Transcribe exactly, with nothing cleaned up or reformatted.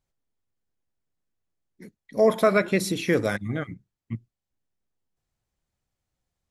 Ortada kesişiyor galiba, değil mi?